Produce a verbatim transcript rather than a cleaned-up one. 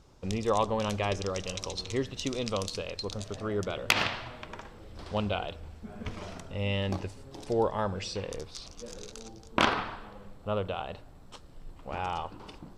And these are all going on guys that are identical. So here's the two invuln saves, looking for three or better. One died. And the four armor saves. Another died. Wow.